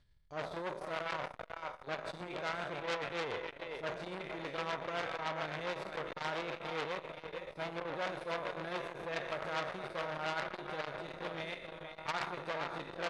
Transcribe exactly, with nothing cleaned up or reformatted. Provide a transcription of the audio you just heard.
अशोक सराफ, लक्ष्मीकांत बेटे, सचिन पिलगांवकर आ महेश कोठारी के संयोजन सौ उन्नीस सौ पचासी सौ मराठी चलचित्र में हास्य चलचित्र